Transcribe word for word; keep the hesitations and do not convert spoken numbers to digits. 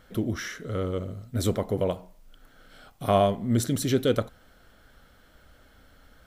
tu už e, nezopakovala. A myslím si, že to je tak.